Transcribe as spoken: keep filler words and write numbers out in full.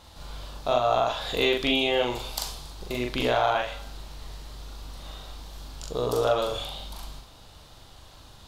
uh, A P M A P I level.